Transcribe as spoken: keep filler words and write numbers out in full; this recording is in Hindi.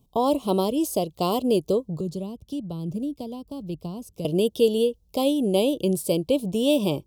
और हमारी सरकार ने तो गुजरात की बांधनी कला का विकास करने के लिए कई नए इंसेंटिव दिए हैं।